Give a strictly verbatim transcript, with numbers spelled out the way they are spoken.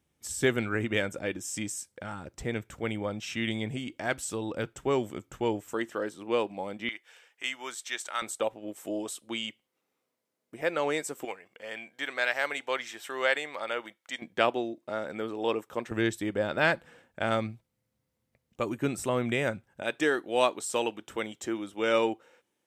seven rebounds, eight assists, uh, ten of twenty-one shooting, and he absolutely, uh, twelve of twelve free throws as well, mind you. He was just unstoppable force. We we had no answer for him, and it didn't matter how many bodies you threw at him. I know we didn't double, uh, and there was a lot of controversy about that, um, but we couldn't slow him down. Uh, Derek White was solid with twenty-two as well.